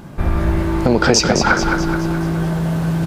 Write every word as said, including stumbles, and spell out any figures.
那么客气干嘛？